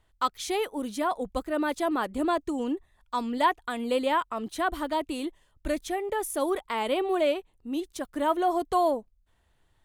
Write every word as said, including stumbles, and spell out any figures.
अक्षय ऊर्जा उपक्रमाच्या माध्यमातून अंमलात आणलेल्या आमच्या भागातील प्रचंड सौर अॅरेमुळे मी चक्रावलो होतो.